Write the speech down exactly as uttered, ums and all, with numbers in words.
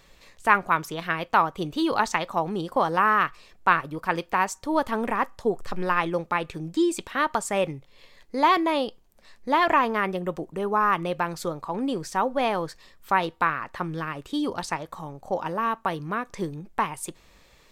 สร้างความเสียหายต่อถิ่นที่อยู่อาศัยของหมีโคอาล่าป่ายูคาลิปตัสทั่วทั้งรัฐถูกทำลายลงไปถึง ยี่สิบห้าเปอร์เซ็นต์ และในและรายงานยังระบุด้วยว่าในบางส่วนของนิวเซาท์เวลส์ไฟป่าทำลายที่อยู่อาศัยของโคอาล่าไปมากถึงแปดสิบ